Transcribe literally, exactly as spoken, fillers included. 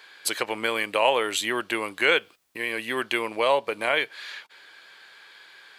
a couple million dollars, you were doing good. You know, you were doing well, but now